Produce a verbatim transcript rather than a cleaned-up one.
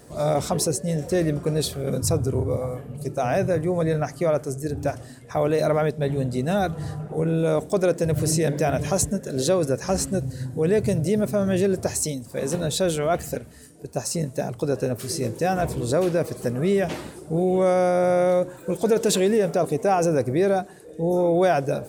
خمس سنين التالي ما كناش نصدروا القطاع هذا. اليوم اللي نحكيو على تصدير نتاع حوالي أربعمائة مليون دينار، والقدرة التنافسية نتاعنا تحسنت، الجودة تحسنت، ولكن ديما فما مجال للتحسين. فإذا نشجعوا أكثر بالتحسين نتاع القدرة التنافسية نتاعنا في الجودة في التنويع، والقدرة التشغيلية نتاع القطاع زادة كبيرة وواعدة.